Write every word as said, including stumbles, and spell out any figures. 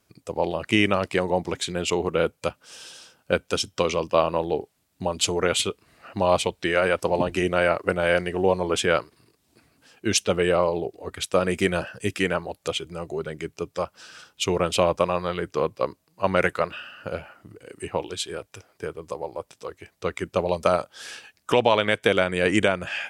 tavallaan Kiinaankin on kompleksinen suhde, että, että sitten toisaalta on ollut Mantsuriassa maasotia ja tavallaan Kiina ja Venäjän niin kuin luonnollisia ystäviä on ollut oikeastaan ikinä, ikinä mutta sitten ne on kuitenkin tota, suuren saatanan eli tuota, Amerikan eh, vihollisia että tietyllä tavalla, että toikin, toikin tavallaan tämä globaalin etelän ja idän